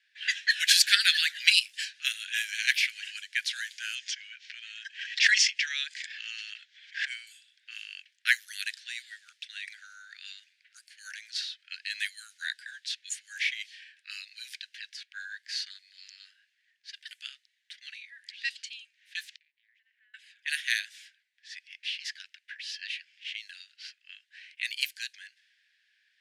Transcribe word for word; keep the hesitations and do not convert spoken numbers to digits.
Which is kind of like me, uh, actually, when it gets right down to it. But uh, Tracy Drock, uh, who, uh, ironically, we were playing her uh, recordings, uh, and they were records before she uh, moved to Pittsburgh some, uh, it's been about twenty years? fifteen. fifteen and a half. See, she's got the precision. She knows. Uh, and Eve Goodman.